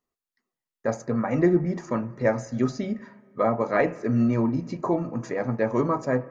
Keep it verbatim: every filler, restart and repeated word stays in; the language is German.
Das Gemeindegebiet von Pers Jussy war bereits im Neolithikum und während der Römerzeit